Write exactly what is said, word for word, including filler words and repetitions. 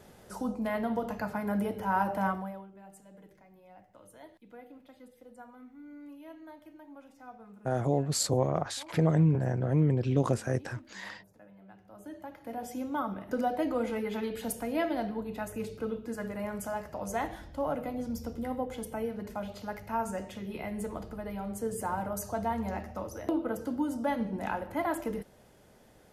schudnę, no bo taka fajna dieta, ta moja ulubiona celebrytka nie je laktozy. I po jakimś czasie stwierdzamy, hmm, jednak, jednak może chciałabym wrócić. هو بص هو في نوعين نوعين من اللغة ساعتها. Tak, teraz je mamy. To dlatego, że jeżeli przestajemy na długi czas jeść produkty zawierające laktozę, to organizm stopniowo przestaje wytwarzać laktazę, czyli enzym odpowiadający za rozkładanie laktozy. To po prostu był zbędny, ale teraz, kiedy